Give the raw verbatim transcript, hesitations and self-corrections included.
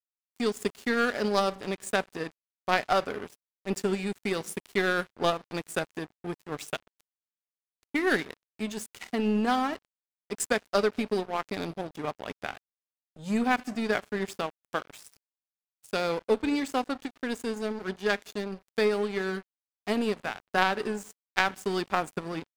feel secure and loved and accepted by others until you feel secure, loved, and accepted with yourself. Period. You just cannot expect other people to walk in and hold you up like that. You have to do that for yourself first. So opening yourself up to criticism, rejection, failure, any of that, that is absolutely positively